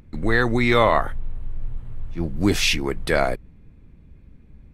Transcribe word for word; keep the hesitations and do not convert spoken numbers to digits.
Where we are, you wish you had died.